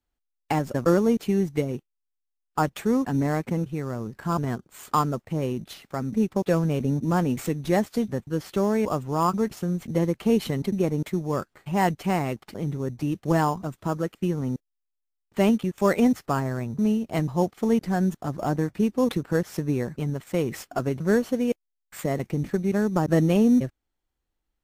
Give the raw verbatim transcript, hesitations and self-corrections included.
As of early Tuesday, a true American hero comments on the page from people donating money suggested that the story of Robertson's dedication to getting to work had tapped into a deep well of public feeling. "Thank you for inspiring me and hopefully tons of other people to persevere in the face of adversity," said a contributor by the name of